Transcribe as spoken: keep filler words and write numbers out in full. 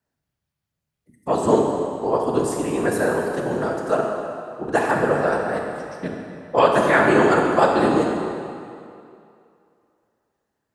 أظن، وآخد السي في مثلًا واكتبه إنه أكتر، وابدأ أحمّل واحدة واحدة عادي مش مشكلة. واقول لك يا عم يوم أنا كنت باقعد باليومين.